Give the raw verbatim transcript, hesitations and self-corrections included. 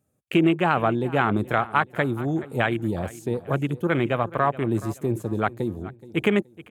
che negava il legame tra acca i vu e AIDS o addirittura negava proprio l'esistenza dell'acca i vu e che met-